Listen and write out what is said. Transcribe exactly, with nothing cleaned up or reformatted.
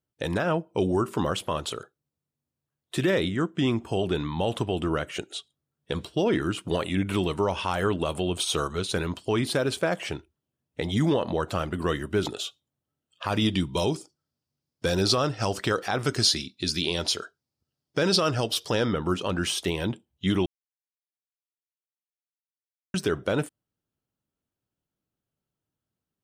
And now, a word from our sponsor. Today, you're being pulled in multiple directions. Employers want you to deliver a higher level of service and employee satisfaction, and you want more time to grow your business. How do you do both? Benezon Healthcare Advocacy is the answer. Benezon helps plan members understand, utilize their benefits,